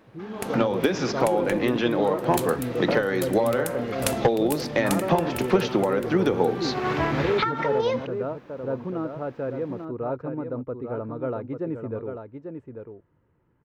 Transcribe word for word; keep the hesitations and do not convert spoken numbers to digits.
No, this is called an engine or a pumper. It carries water, hose, and pumps to push the water through the hose. Raghunathacharya ಮತ್ತು ರಾಘಮ್ಮ ದಂಪತಿಗಳ ಮಗಳಾಗಿ ಜನಿಸಿದರು.